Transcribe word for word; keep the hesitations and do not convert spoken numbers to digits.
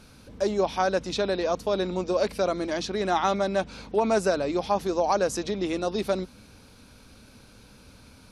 أي حالة شلل أطفال منذ أكثر من عشرين عاما وما زال يحافظ على سجله نظيفا.